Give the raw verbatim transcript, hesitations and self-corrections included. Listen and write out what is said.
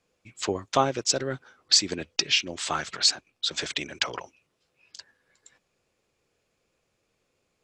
four, five, et cetera, receive an additional five percent, so fifteen in total.